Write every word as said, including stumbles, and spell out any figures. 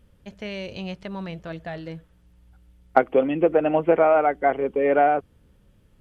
este, en este momento, alcalde? Actualmente tenemos cerrada la carretera